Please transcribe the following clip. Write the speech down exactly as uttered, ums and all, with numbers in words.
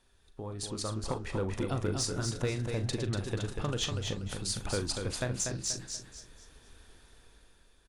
Boys was unpopular with the others, and they invented a method of punishing him for supposed offences.